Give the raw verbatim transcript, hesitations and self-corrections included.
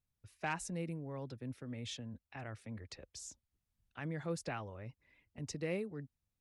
a fascinating world of information at our fingertips. I'm your host, Alloy, and today we're